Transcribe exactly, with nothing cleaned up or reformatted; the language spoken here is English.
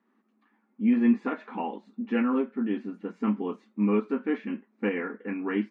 Using such calls generally produces the simplest, most efficient, fair, and race